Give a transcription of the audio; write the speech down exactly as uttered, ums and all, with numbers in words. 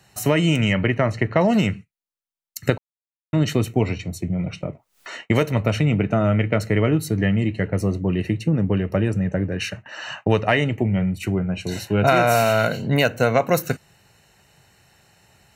освоение британских колоний началось позже, чем в Соединенных Штатах. И в этом отношении британ... американская революция для Америки оказалась более эффективной, более полезной и так дальше. Вот. А я не помню, с чего я начал свой ответ. А, нет, вопрос-то